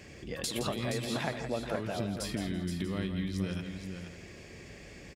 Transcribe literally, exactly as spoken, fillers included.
Yes, one max one thousand two. Do I use that?